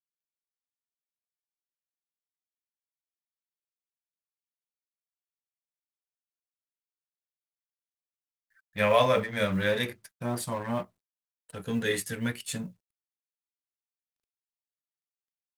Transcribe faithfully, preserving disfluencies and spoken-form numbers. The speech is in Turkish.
Ya vallahi bilmiyorum. Real'e gittikten sonra takım değiştirmek için